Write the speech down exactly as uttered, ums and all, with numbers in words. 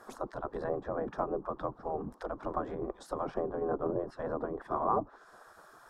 warsztat terapii zajęciowej w Czarnym Potoku, które prowadzi Stowarzyszenie Dolina Dolnej i Zatoki Chwała.